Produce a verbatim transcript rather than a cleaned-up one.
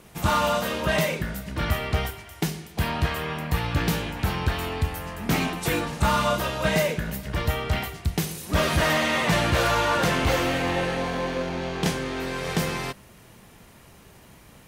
All the way. Reach you all the way. Rosanna, yeah.